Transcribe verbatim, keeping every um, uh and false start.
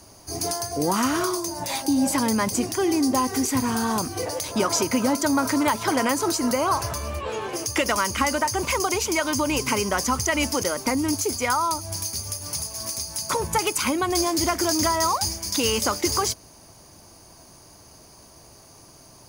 와우, 이상할 만치 끌린다 두 사람. 역시 그 열정만큼이나 현란한 솜씨인데요. 그동안 갈고 닦은 탬버린 실력을 보니 달인도 적잖이 뿌듯한 눈치죠. 콩짝이 잘 맞는 연주라 그런가요? 계속 듣고 싶...